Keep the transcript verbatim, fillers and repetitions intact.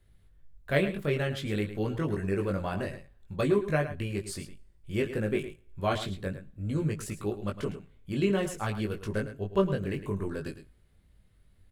Kind ஃபைனான்சியலைப் போன்ற ஒரு நிறுவனமான பயோட்ராக் டிஹெச்சி ஏற்கனவே வாஷிங்டன், நியூ மெக்ஸிகோ மற்றும் இல்லினாய்ஸ் ஆகியவற்றுடன் ஒப்பந்தங்களைக் கொண்டுள்ளது.